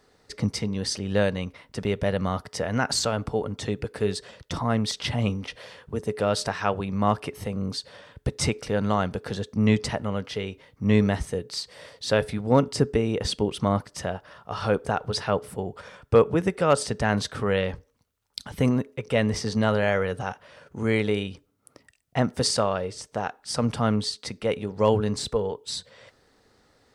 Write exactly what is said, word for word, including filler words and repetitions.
continuously learning to be a better marketer. And that's so important too, because times change with regards to how we market things, particularly online, because of new technology, new methods. So if you want to be a sports marketer, I hope that was helpful. But with regards to Dan's career, I think, again, this is another area that really emphasized that sometimes to get your role in sports,